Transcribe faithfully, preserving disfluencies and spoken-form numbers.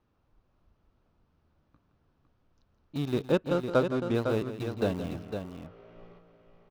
Или это так бы белое издание.